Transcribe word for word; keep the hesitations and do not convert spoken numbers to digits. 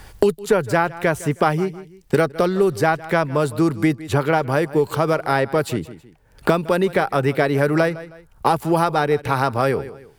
उच्च जातका सिपाही र तल्लो जातका मजदुरबीच झगडा भएको खबर आएपछि कम्पनीका अधिकारीहरूलाई अफवाहबारे थाहा भयो।